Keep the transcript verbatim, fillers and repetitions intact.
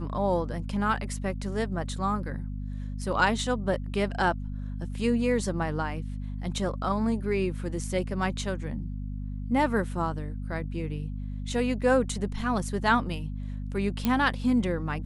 I am old and cannot expect to live much longer, so I shall but give up a few years of my life, and shall only grieve for the sake of my children." "Never, father," cried Beauty, "shall you go to the palace without me, for you cannot hinder my